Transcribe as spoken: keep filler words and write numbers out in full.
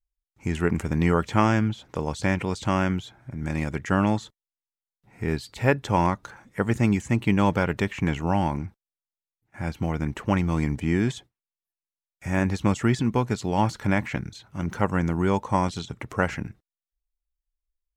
He's written for the New York Times, the Los Angeles Times, and many other journals. His TED Talk, Everything You Think You Know About Addiction Is Wrong, has more than twenty million views. And his most recent book is Lost Connections, Uncovering the Real Causes of Depression.